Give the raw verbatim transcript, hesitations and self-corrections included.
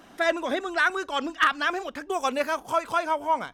แฟนมึงบอกให้มึงล้างมือก่อนมึงอาบน้ำให้หมดทั้งตัวก่อนเนี่ยครับค่อยๆเข้าห้องอ่ะ